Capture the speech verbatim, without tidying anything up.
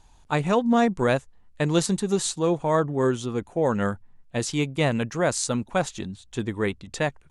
I held my breath and listened to the slow, hard words of the coroner as he again addressed some questions to the great detective.